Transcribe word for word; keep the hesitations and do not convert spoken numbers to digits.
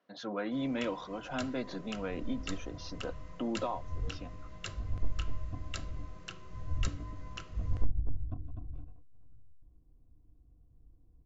但是唯一没有河川被指定为一级水系的都道府县。